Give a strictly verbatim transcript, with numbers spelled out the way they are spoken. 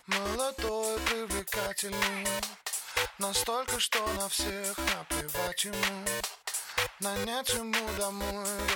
Молодой, привлекательный, настолько, что на всех наплевать ему. Нанять ему домой